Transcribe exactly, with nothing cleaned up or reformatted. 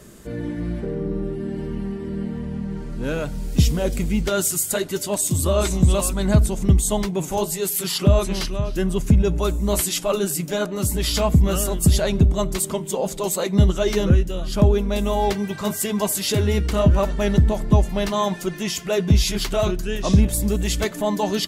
Yeah. Ich merke wieder, es ist Zeit jetzt was zu sagen. Lass mein Herz auf nem Song, bevor sie es zerschlagen. Denn so viele wollten, dass ich falle, sie werden es nicht schaffen. Es hat sich eingebrannt, es kommt so oft aus eigenen Reihen. Schau in meine Augen, du kannst sehen, was ich erlebt hab. Hab meine Tochter auf meinen Arm, für dich bleibe ich hier stark. Am liebsten würde ich wegfahren, doch ich